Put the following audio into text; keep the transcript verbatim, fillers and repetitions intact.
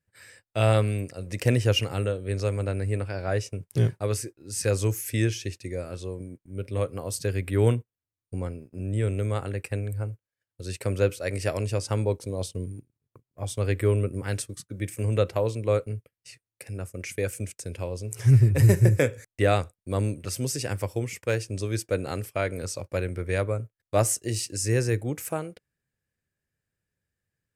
Ähm, also die kenne ich ja schon alle. Wen soll man dann hier noch erreichen? Ja. Aber es ist ja so vielschichtiger. Also mit Leuten aus der Region, wo man nie und nimmer alle kennen kann. Also ich komme selbst eigentlich ja auch nicht aus Hamburg, sondern aus, einem, aus einer Region mit einem Einzugsgebiet von hunderttausend Leuten. Ich kenne davon schwer fünfzehntausend. Ja, man, das muss ich einfach rumsprechen, so wie es bei den Anfragen ist, auch bei den Bewerbern. Was ich sehr, sehr gut fand,